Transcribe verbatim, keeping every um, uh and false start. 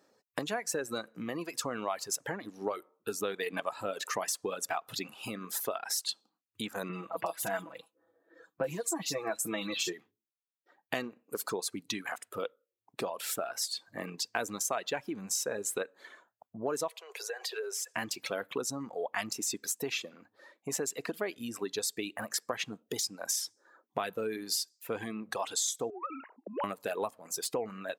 And Jack says that many Victorian writers apparently wrote as though they'd never heard Christ's words about putting him first, even above family. But he doesn't actually think that's the main issue. And, of course, we do have to put God first. And as an aside, Jack even says that what is often presented as anti-clericalism or anti-superstition, he says it could very easily just be an expression of bitterness by those for whom God has stolen one of their loved ones. They've stolen their,